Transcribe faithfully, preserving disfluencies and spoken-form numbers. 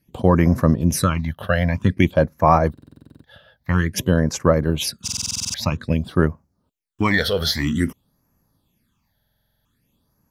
porting from inside Ukraine. I think we've had five very experienced writers cycling through. Well, yes, obviously you